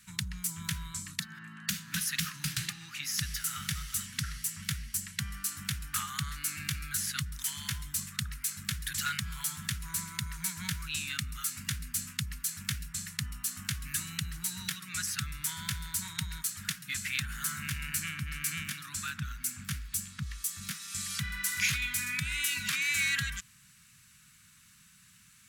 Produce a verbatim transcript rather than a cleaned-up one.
مثل کوهی ستم هم مثل قار تو تنهای من نور مثل ما یه پیرهن رو بدن